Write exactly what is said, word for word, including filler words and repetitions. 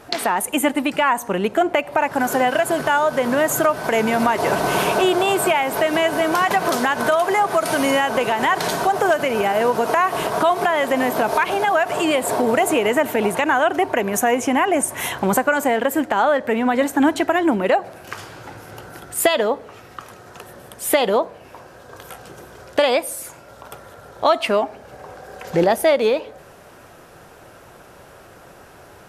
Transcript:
y certificadas por el ICONTEC para conocer el resultado de nuestro premio mayor. Inicia este mes de mayo con una doble oportunidad de ganar con tu Lotería de Bogotá. Compra desde nuestra página web y descubre si eres el feliz ganador de premios adicionales. Vamos a conocer el resultado del premio mayor esta noche para el número cero, cero, tres, ocho de la serie